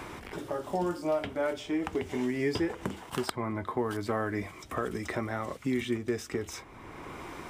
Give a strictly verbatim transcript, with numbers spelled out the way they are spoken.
If our cord's not in bad shape, we can reuse it. This one, the cord has already partly come out. Usually this gets